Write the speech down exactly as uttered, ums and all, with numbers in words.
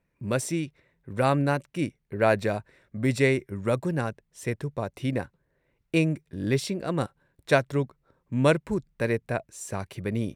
ꯃꯁꯤ ꯔꯥꯝꯅꯥꯗꯀꯤ ꯔꯥꯖꯥ ꯕꯤꯖꯢ ꯔꯘꯨꯅꯥꯊ ꯁꯦꯊꯨꯄꯥꯊꯤꯅ ꯏꯪ ꯂꯤꯁꯤꯡ ꯑꯃ ꯆꯥꯇ꯭ꯔꯨꯛ ꯃꯔꯐꯨ ꯇꯔꯦꯠꯇ ꯁꯥꯈꯤꯕꯅꯤ꯫